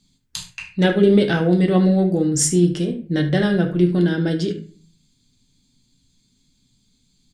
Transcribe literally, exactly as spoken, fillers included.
Nabulime awoomerwa muwogo omusiike naddala nga kuliko n'amagi